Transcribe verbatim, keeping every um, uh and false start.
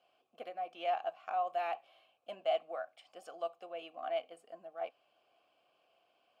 get an idea of how that embed worked. Does it look the way you want it? Is it in the right